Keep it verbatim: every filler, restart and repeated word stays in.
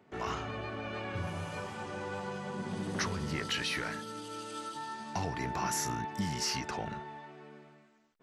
八，专业之选，奥林巴斯一系统。